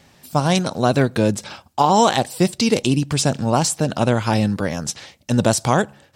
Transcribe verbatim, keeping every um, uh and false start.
fine leather goods, all at fifty to eighty percent less than other high-end brands. And the best part?